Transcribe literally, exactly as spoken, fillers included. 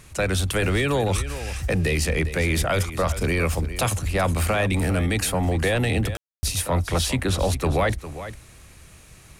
tijdens de Tweede Wereldoorlog. En deze E P is uitgebracht ter ere van tachtig jaar bevrijding en een mix van moderne interpretaties van klassiekers als The White